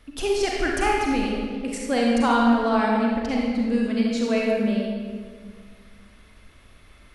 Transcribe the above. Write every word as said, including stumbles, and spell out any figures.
"Kinship, protect me!" exclaimed Tom in alarm, and he pretended to move an inch away from me.